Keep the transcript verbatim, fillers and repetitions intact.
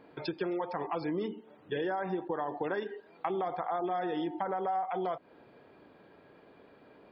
cikin watan azumi ya yahe kurakurai Allah ta'ala yayi falala Allah